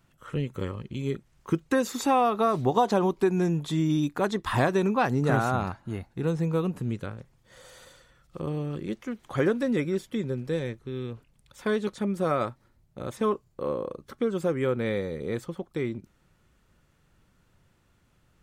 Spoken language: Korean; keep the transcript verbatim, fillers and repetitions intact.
그러니까요. 이게 그때 수사가 뭐가 잘못됐는지까지 봐야 되는 거 아니냐. 예. 이런 생각은 듭니다. 어, 이게 좀 관련된 얘기일 수도 있는데 그 사회적 참사 세월 어, 특별조사위원회에 소속돼 있는